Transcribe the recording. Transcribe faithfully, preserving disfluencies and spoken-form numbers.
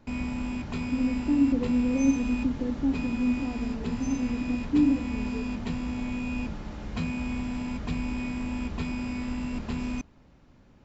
Nonostante le numerose difficoltà che incontrava nella gara del partito